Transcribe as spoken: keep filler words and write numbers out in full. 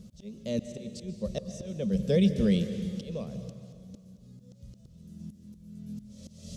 And stay tuned for episode number thirty-three. Game on.